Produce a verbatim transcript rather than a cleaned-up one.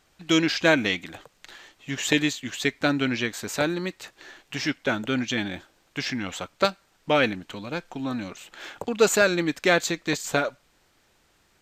dönüşlerle ilgili. Yükseliş, yüksekten dönecekse sell limit, düşükten döneceğini düşünüyorsak da buy limit olarak kullanıyoruz. Burada sell limit gerçekleşse